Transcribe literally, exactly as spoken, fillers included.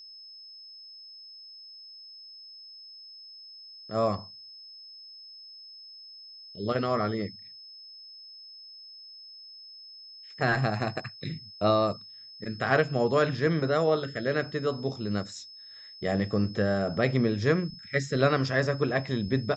اه، الله ينور عليك. اه، انت عارف موضوع الجيم ده هو اللي خلاني ابتدي اطبخ لنفسي. يعني كنت آه، باجي من الجيم احس ان انا مش عايز اكل اكل البيت